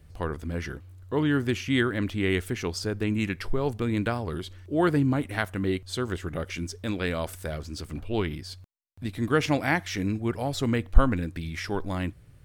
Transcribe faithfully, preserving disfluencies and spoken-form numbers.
part of the measure. Earlier this year, M T A officials said they needed twelve billion dollars, or they might have to make service reductions and lay off thousands of employees. The congressional action would also make permanent the short line